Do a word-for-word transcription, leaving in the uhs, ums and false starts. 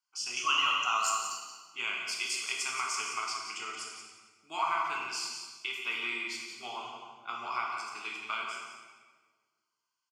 See, twenty odd thousand. Yeah, it's, it's it's a massive, massive majority. What happens if they lose one, and what happens if they lose both?